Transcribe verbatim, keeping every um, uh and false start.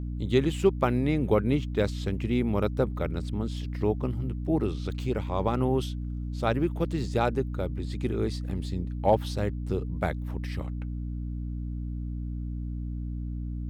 ییٚلہِ سُہ پننہِ گۄدٕنٕچ ٹیسٹ سنچری مرتب کرنَس منٛز سٹروکن ہُنٛد پوٗرٕ ذخیرٕ ہاوان اوس، ساروی کھۄتہٕ زِیٛادٕ قٲبلِ ذِکِر ٲسۍ أمۍ سٕنٛدۍ آف سایڈ تہٕ بیک فُٹ شاٹ۔